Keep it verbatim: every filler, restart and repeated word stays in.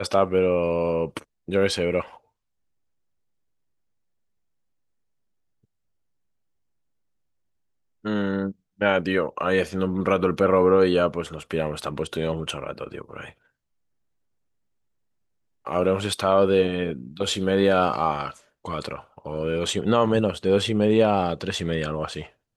Está, pero yo qué sé, bro. Mm, Mira, tío, ahí haciendo un rato el perro, bro, y ya pues nos piramos. Tampoco estuvimos mucho rato, tío, por ahí. Habremos estado de dos y media a cuatro. O de dos y... No, menos, de dos y media a tres y media, algo así.